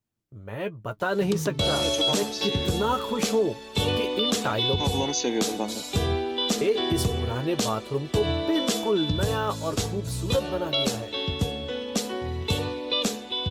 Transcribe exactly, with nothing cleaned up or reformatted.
मैं bata nahi sakta Çok मैं anlamsız geliyor. कितना खुश हूँ कि इन टाइलों Ablamı seviyordum ben de. ने इस पुराने बाथरूम को बिल्कुल नया और खूबसूरत बना दिया है।